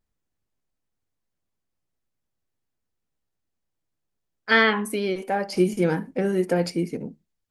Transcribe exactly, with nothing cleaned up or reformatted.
Ah, sí, estaba chidísima. Eso sí estaba chidísimo.